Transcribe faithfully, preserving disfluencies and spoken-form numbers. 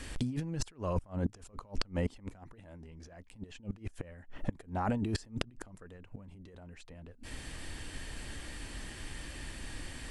Even Mister Lowe found it difficult to make him comprehend the exact condition of the affair, and could not induce him to be comforted when he did understand it.